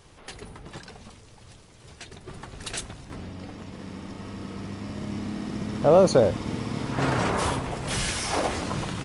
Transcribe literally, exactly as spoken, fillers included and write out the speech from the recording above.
Hello, sir.